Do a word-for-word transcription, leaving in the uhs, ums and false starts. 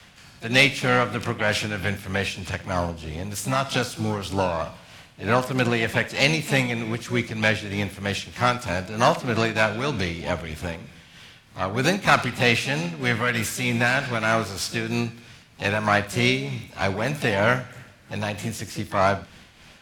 the nature of the progression of information technology. And it's not just Moore's law. It ultimately affects anything in which we can measure the information content, and ultimately that will be everything. Uh, within computation, we've already seen that. When I was a student at M I T, I went there in nineteen sixty-five